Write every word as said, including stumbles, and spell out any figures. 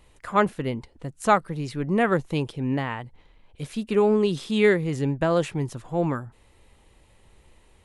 confident that Socrates would never think him mad if he could only hear his embellishments of Homer.